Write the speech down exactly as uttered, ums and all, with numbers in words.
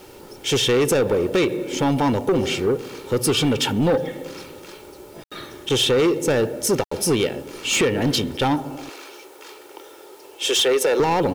是谁在违背双方的共识和自身的承诺？是谁在自导自演、渲染紧张？是谁在拉拢